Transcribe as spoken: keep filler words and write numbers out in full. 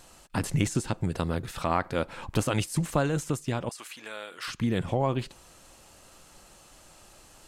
Als nächstes hatten wir da mal gefragt, äh, ob das eigentlich Zufall ist, dass die halt auch so viele Spiele in Horrorrichtung